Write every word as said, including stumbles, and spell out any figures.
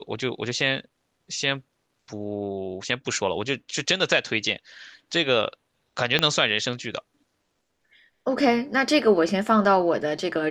我就我就先先不先不说了，我就就真的再推荐这个，感觉能算人生剧的。OK，那这个我先放到我的这个